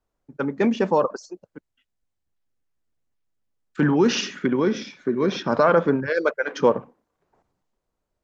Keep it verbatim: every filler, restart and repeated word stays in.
انت من الجنب شايفها ورا، بس انت في الوش في الوش في الوش هتعرف ان هي ما كانتش ورا.